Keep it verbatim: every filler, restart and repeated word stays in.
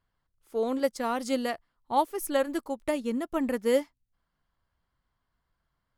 போன்ல சார்ஜ் இல்ல, ஆபீஸ்ல இருந்து கூப்பிட்டா என்ன பண்றது?